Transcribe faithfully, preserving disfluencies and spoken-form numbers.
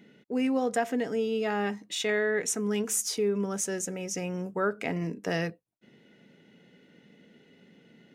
We will definitely uh, share some links to Melissa's amazing work and the